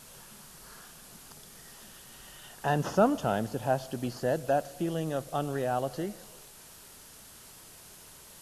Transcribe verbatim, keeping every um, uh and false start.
And sometimes it has to be said that feeling of unreality